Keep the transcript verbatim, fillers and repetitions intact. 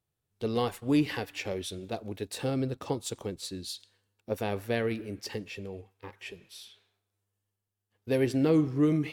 the life we have chosen that will determine the consequences of our very intentional actions. There is no room